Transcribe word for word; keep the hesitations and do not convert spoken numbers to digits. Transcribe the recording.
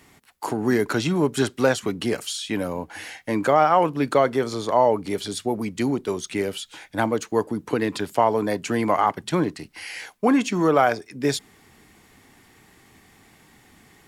career because you were just blessed with gifts, you know. And God, I always believe God gives us all gifts. It's what we do with those gifts and how much work we put into following that dream or opportunity. When did you realize this